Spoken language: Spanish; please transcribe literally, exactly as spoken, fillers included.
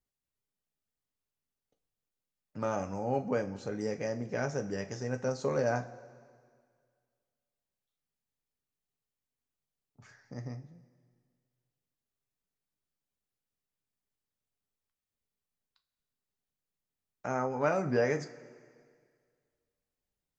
Mano, no podemos salir acá de mi casa, el viaje que se viene está en soledad. Ah, bueno, el viaje,